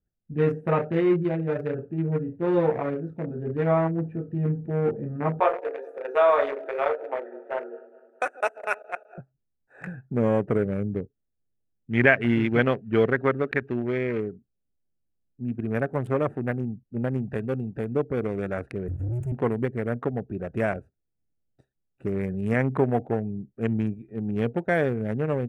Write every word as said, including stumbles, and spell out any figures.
de estrategia y acertijos y todo, a veces cuando yo llevaba mucho tiempo en una parte me estresaba y empezaba como a gritarle. No, tremendo. Mira, y bueno, yo recuerdo que tuve, mi primera consola fue una, nin- una Nintendo Nintendo, pero de las que venían en Colombia que eran como pirateadas, que venían como con, en mi, en mi época, en el año noventa